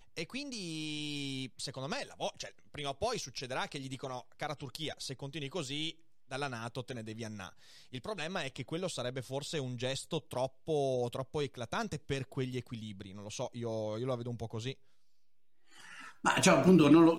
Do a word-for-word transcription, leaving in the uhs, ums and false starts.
E quindi secondo me la vo- cioè, prima o poi succederà che gli dicono: cara Turchia, se continui così dalla NATO te ne devi annà. Il problema è che quello sarebbe forse un gesto troppo, troppo eclatante per quegli equilibri. Non lo so, io, io lo vedo un po' così. Ma cioè, appunto, non lo,